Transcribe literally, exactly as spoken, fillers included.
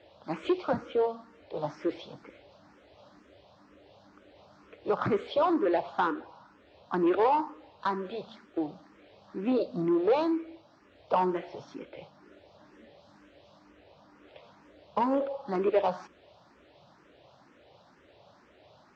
la situation de la société. L'oppression de la femme en Iran indique une vie inhumaine dans la société. Or, la libération